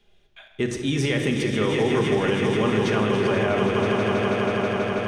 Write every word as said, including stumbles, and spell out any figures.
It's easy, I think, to go overboard, and one of the challenges I have